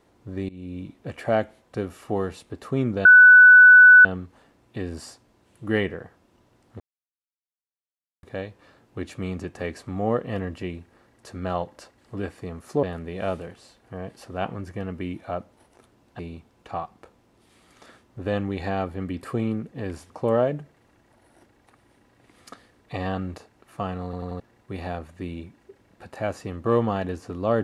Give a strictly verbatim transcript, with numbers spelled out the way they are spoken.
the attractive force between them is greater. Okay, which means it takes more energy to melt lithium fluoride than the others. All right, so that one's going to be up at the top. Then we have in between is chloride, and finally we have the potassium bromide is the largest.